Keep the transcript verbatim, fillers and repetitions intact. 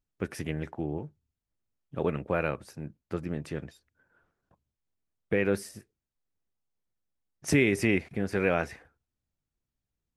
porque sigue en el cubo, o bueno, un cuadrado, pues, en dos dimensiones. Pero s- sí, sí, que no se rebase.